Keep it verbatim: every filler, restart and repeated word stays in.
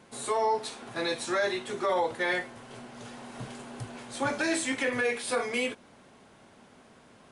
salt, and it's ready to go, okay? So with this you can make some meat.